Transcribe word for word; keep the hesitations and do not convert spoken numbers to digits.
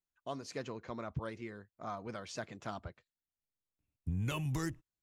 on the schedule coming up right here uh, with our second topic. Number